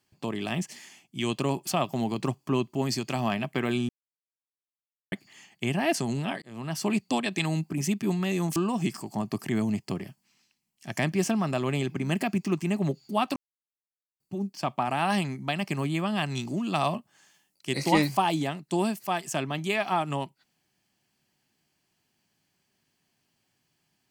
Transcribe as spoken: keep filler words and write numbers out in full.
storylines y otros, o sea, como que otros plot points y otras vainas, pero el era eso, un arc, una sola historia tiene un principio, un medio, un lógico cuando tú escribes una historia. Acá empieza el Mandalorian y el primer capítulo tiene como cuatro puntas paradas en vainas que no llevan a ningún lado, que es todas que... fallan, todas fallan. O sea, el man llega a... No,